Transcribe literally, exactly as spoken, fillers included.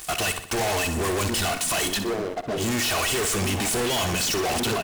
like brawling where one cannot fight. You shall hear from me before long, Mister Walter.